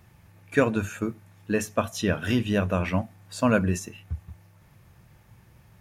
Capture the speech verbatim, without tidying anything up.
Cœur de Feu laisse partir Rivière d'Argent sans la blesser.